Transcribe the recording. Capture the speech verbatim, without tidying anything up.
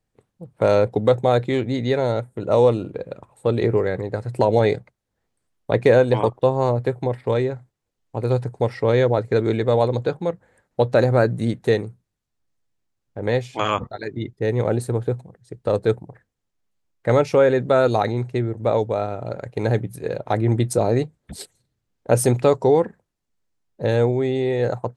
فكوبايه ميه كيلو دي دي انا في الاول حصل لي ايرور، يعني دي هتطلع ميه. بعد كده قال لي اه. حطها تخمر شويه. حطيتها تخمر شويه، وبعد كده بيقول لي بقى بعد ما تخمر حط عليها بقى دقيق تاني. فماشي، اه. حطيت عليها دقيق تاني وقال لي سيبها تخمر، سبتها تخمر. كمان شويه لقيت بقى العجين كبر بقى، وبقى اكنها بيتزا، عجين بيتزا عادي. قسمتها كور، آه وحطيت